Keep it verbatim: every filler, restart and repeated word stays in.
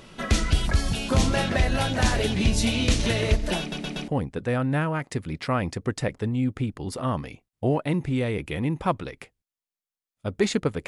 Com'è bello andare in bicicletta. Point that they are now actively trying to protect the New People's Army, or N P A, again in public. A bishop of the